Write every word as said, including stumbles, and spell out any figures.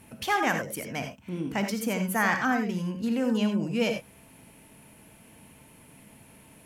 漂亮的姐妹。嗯，她之前在二零一六年五月